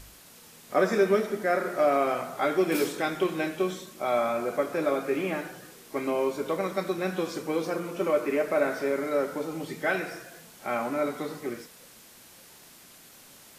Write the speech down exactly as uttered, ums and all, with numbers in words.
Ahora sí les voy a explicar uh, algo de los cantos lentos uh, de parte de la batería. Cuando se tocan los cantos lentos se puede usar mucho la batería para hacer uh, cosas musicales. Uh, una de las cosas que les